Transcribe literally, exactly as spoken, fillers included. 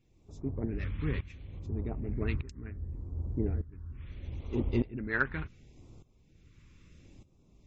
sleep under that bridge. So I got my blanket, my, you know, in, in, in America,